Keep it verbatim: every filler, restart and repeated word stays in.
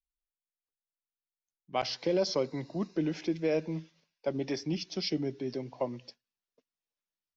Waschkeller sollten gut belüftet werden, damit es nicht zur Schimmelbildung kommt.